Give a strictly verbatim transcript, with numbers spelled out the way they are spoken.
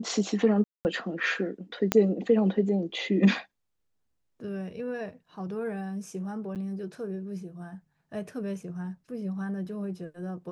气息非常的城市，推荐你，非常推荐你去。对，因为好多人喜欢柏林的就特别不喜欢，哎，特别喜欢，不喜欢的就会觉得柏